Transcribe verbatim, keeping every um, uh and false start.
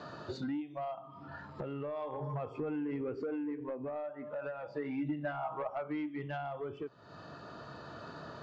तस्लीमा। अल्लाहुम्मा सल्लि व सल्लिम व बारिक अला सय्यिदिना व हबीबिना व